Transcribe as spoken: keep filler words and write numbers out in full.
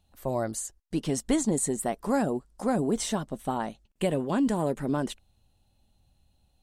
forms. Because businesses that grow, grow with Shopify. Get a one dollar per month